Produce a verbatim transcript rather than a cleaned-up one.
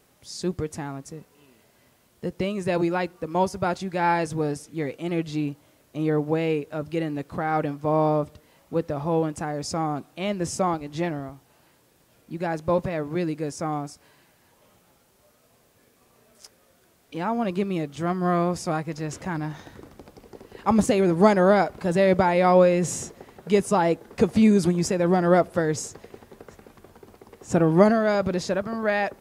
super talented. The things that we liked the most about you guys was your energy and your way of getting the crowd involved with the whole entire song and the song in general. You guys both had really good songs. Y'all want to give me a drum roll so I could just kind of, I'm going to say the runner-up because everybody always gets, like, confused when you say the runner-up first. So the runner-up of the Shut Up and Rap